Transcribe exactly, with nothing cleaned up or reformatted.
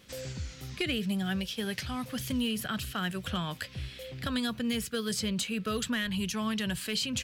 Good evening, I'm Michaela Clark with the news at five o'clock. Coming up in this bulletin, two boatmen who drowned on a fishing trip